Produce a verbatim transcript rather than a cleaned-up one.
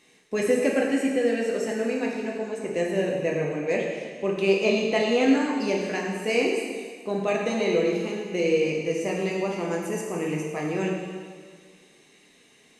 Pues es que aparte sí te debes, o sea, no me imagino cómo es que te has de, de revolver, porque el italiano y el francés comparten el origen de, de ser lenguas romances con el español.